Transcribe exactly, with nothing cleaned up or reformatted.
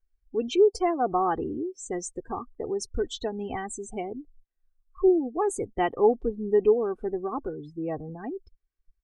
"Would you tell a body," says the cock that was perched on the ass's head, "who was it that opened the door for the robbers the other night?"